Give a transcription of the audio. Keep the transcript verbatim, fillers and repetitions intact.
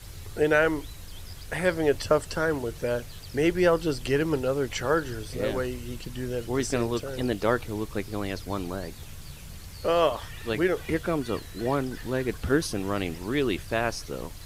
and I'm having a tough time with that. Maybe I'll just get him another charger, so yeah. that way he can do that. Or he's gonna look time. in the dark. He'll look like he only has one leg. Oh, like we don't... here comes a one-legged person running really fast, though.